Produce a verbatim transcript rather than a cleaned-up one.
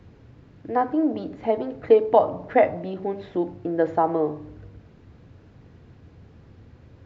nothing beats having Claypot Crab Bee Hoon Soup in the summer